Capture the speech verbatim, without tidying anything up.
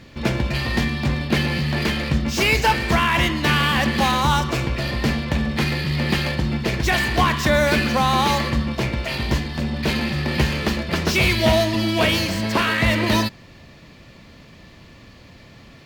She's a Friday night walk. Just watch her crawl. She won't waste time.